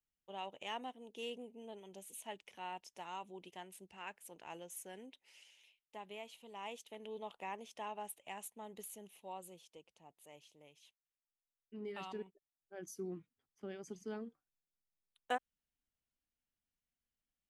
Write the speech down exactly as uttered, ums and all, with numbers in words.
oder auch ärmeren Gegenden, und das ist halt gerade da, wo die ganzen Parks und alles sind. Da wäre ich vielleicht, wenn du noch gar nicht da warst, erstmal ein bisschen vorsichtig tatsächlich. Nee, da stimme Ähm, ich total zu. Sorry, was sollst du sagen?